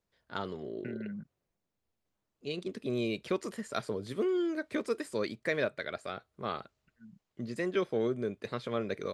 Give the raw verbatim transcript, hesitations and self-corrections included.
あのーうん。現役の時に共通テスト、あ、そう、自分が共通テストいっかいめだったからさ、まあ、事前情報云々って話もあるんだけど、